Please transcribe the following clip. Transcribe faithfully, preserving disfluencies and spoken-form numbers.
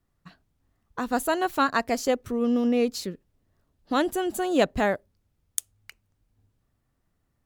Afasa no fa akɛhyɛ puru no n'ekyir. Hɔn tsentsen yɛ pɛr.